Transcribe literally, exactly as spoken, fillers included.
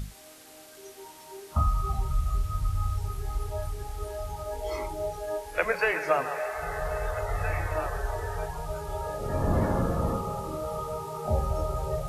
Let me tell you something.